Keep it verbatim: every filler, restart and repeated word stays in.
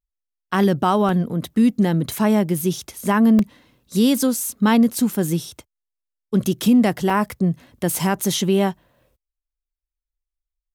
Alle Bauern und Büdner mit Feiergesicht sangen »Jesus, meine Zuversicht«, und die Kinder klagten, das Herze schwer,